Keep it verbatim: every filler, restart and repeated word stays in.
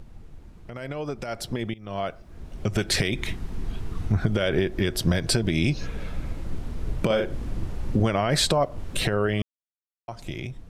And I know that that's maybe not the take that it, it's meant to be, but when I stopped carrying hockey,